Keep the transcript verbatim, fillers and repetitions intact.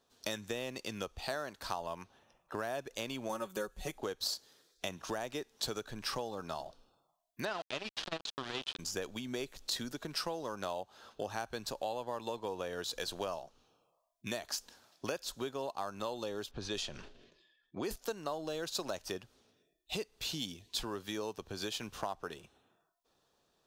And then in the parent column, grab any one of their pick whips and drag it to the controller null. Now, any transformations that we make to the controller null will happen to all of our logo layers as well. Next, let's wiggle our null layer's position. With the null layer selected, hit P to reveal the position property.